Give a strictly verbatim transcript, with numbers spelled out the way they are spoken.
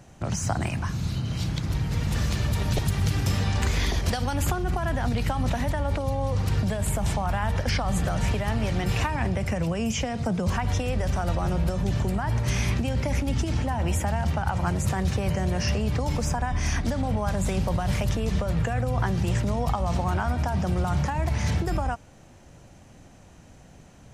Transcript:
نورستا نعیمه. د افغانستان لپاره د امریکا متحده ایالاتو د سفارت شازدافیره میرمن کارن ډکر وایي چې په دوحه کې د طالبانو د حکومت د یو تخنیکی پلاوی سره په افغانستان کې د نشئی توکو سره د مبارزې په برخه کې په ګډو اندېښنو او افغانانو ته د ملاتړ د برابر